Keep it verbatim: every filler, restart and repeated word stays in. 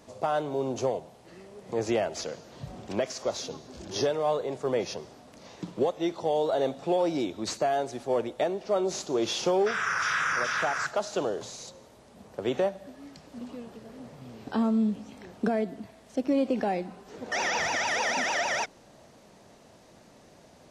Panmunjom is the answer. Next question. General information. What do you call an employee who stands before the entrance to a show and attracts customers? Cavite? Um, guard. Security guard.